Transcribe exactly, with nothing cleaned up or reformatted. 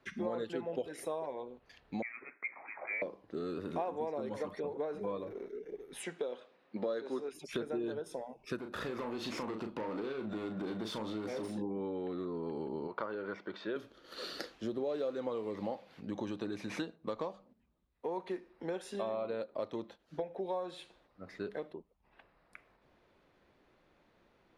Tu peux implémenter ça. Euh... De, de, ah voilà, exactement. Voilà. Euh, super. Bah écoute, c'est très intéressant. Hein. C'était très enrichissant de te parler, de, de, d'échanger Merci. sur nos, nos carrières respectives. Je dois y aller malheureusement, du coup je te laisse ici, d'accord ? Ok, merci. Allez, à toutes. Bon courage. Merci. À toutes.